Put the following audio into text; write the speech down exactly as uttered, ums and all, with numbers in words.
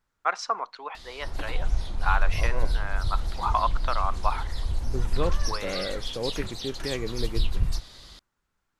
مرسى مطروح ديت رايقة علشان اه آه، مفتوحة أكتر على البحر. بالظبط، و فالشواطئ كتير فيها جميلة جدا.